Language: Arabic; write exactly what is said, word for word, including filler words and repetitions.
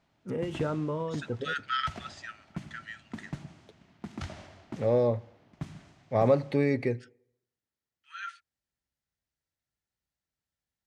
ايش يا عمو لسه انت كنت فاهم. قاعد مع آسيا من كام يوم كده. اه، وعملتوا ايه كده؟